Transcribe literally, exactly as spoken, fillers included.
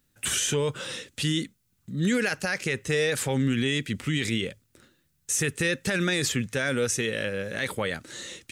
tout ça. Puis mieux l'attaque était formulée, puis plus il riait. C'était tellement insultant, là, c'est euh, incroyable.